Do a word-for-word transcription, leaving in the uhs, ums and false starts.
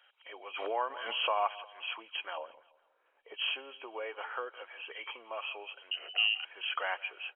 It was warm and soft and sweet-smelling. It soothed away the hurt of his aching muscles and his scratches.